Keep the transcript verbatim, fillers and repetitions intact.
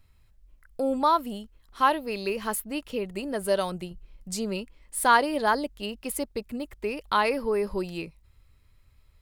ਉਮਾ ਵੀ ਹਰ ਵੇਲੇ ਹੱਸਦੀ-ਖੇਡਦੀ ਨਜ਼ਰ ਆਉਂਦੀ, ਜਿਵੇਂ ਸਾਰੇ ਰਲ ਕੇ ਕਿਸੇ ਪਿਕਨਿਕ ਤੇ ਆਏ ਹੋਏ ਹੋਈਏ.